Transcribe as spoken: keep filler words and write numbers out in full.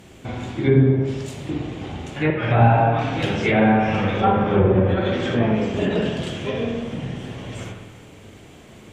Nhất là xe